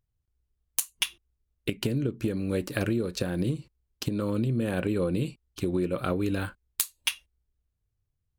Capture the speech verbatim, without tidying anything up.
I kin lupiem ngwec aryo cani, kinongo ni me aryo ni kiwilo awila.